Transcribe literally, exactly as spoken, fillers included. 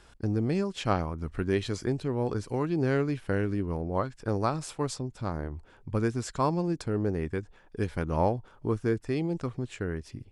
In the male child, the predaceous interval is ordinarily fairly well marked and lasts for some time, but it is commonly terminated, if at all, with the attainment of maturity.